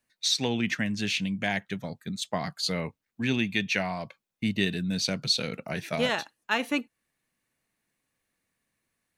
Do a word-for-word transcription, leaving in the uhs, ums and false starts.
slowly transitioning back to Vulcan Spock. So really good job he did in this episode, I thought. Yeah, I think